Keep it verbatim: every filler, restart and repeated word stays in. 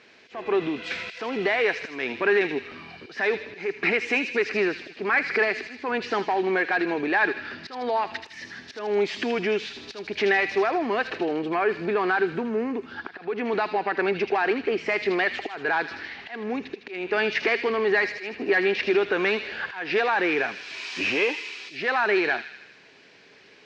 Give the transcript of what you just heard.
Só produtos, são ideias também. Por exemplo, saiu recentes pesquisas, o que mais cresce, principalmente em São Paulo, no mercado imobiliário, são lofts, são estúdios, são kitnets. O Elon Musk, pô, um dos maiores bilionários do mundo, acabou de mudar para um apartamento de quarenta e sete metros quadrados. É muito pequeno, então a gente quer economizar esse tempo e a gente criou também a gelareira. G? Gelareira.